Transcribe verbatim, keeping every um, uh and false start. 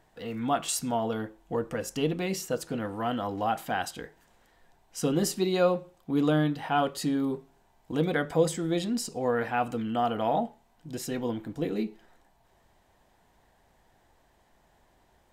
a much smaller WordPress database that's going to run a lot faster. So in this video, we learned how to limit our post revisions or have them not at all, disable them completely.